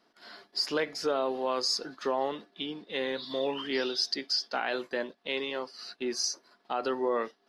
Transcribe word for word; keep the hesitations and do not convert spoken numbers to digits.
Schlegel was drawn in a more realistic style than any of his other work.